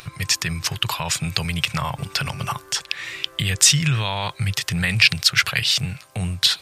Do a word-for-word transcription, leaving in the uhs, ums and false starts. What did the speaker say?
mit dem Fotografen Dominique Nah unternommen hat. Ihr Ziel war, mit den Menschen zu sprechen und